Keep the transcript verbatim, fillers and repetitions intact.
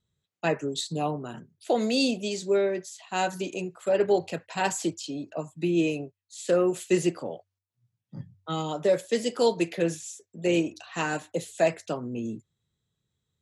by Bruce Nauman. For me, these words have the incredible capacity of being so physical. Uh, they're physical because they have effect on me.